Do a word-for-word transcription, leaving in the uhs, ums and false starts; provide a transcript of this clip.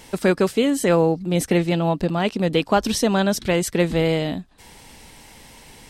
Foi o que eu fiz, eu me inscrevi no Open Mic, me dei quatro semanas para escrever